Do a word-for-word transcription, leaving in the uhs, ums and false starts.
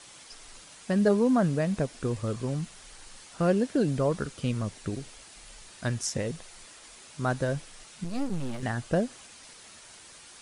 When the woman went up to her room, her little daughter came up too, and said, "Mother, give me an apple."